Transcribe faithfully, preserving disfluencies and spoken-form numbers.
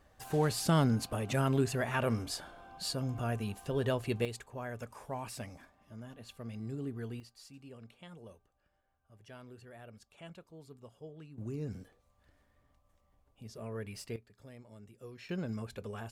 Four Sons by John Luther Adams, sung by the Philadelphia-based choir The Crossing, and that is from a newly released C D on Cantaloupe of John Luther Adams' Canticles of the Holy Wind. He's already staked a claim on the ocean and most of Alaska